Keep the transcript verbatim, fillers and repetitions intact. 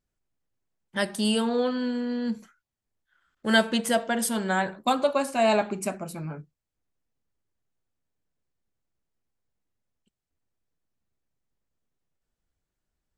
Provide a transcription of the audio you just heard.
Aquí un, una pizza personal. ¿Cuánto cuesta ya la pizza personal?